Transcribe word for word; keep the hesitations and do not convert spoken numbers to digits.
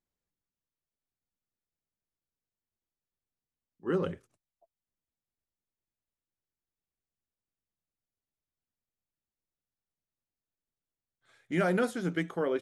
Really? You know, I noticed there's a big correlation